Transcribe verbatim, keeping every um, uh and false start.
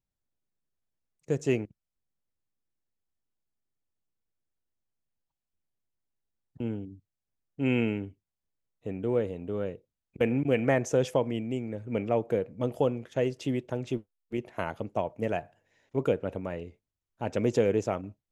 ก็จริงอืมอืมเห็นด้วยเห็นด้วยเหมือนเหมือน man search for meaning นะเหมือนเราเกิดบางคนใช้ชีวิตทั้งชีวิตหาคำตอบเนี่ยแหละว่าเกิดมาทำไมอาจจะไม่เจอด้วยซ้ำ